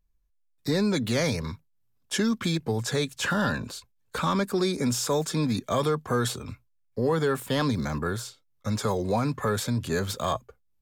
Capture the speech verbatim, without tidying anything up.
In the game, two people take turns comically insulting the other person or their family members until one person gives up.